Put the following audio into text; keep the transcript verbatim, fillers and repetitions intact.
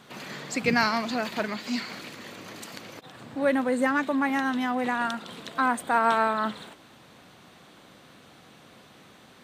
Así que nada, vamos a la farmacia. Bueno, pues ya me ha acompañado mi abuela hasta